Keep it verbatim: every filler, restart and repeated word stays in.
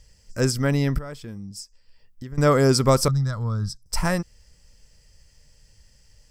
as many impressions, even though it was about something that was ten